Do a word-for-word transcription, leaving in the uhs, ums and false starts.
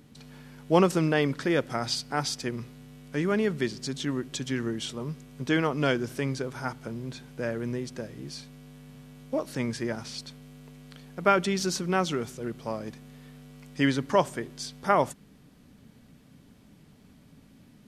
One of them, named Cleopas, asked him, "Are you only a visitor to Jerusalem, and do not know the things that have happened there in these days?" "What things?" he asked. "About Jesus of Nazareth," they replied. "He was a prophet, powerful